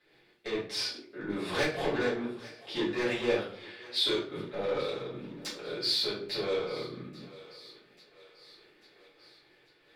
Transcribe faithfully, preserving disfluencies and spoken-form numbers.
est le vrai problème qui est derrière ce, euh, cette, euh,